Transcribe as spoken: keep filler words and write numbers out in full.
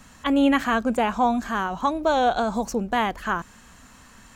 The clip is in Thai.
อันนี้นะคะกุญแจห้องค่ะห้องเบอร์เอ่อหกศูนย์แปดค่ะ